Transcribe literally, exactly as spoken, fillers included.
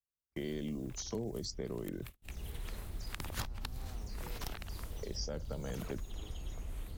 Él usó esteroides. Ah, okay. Exactamente.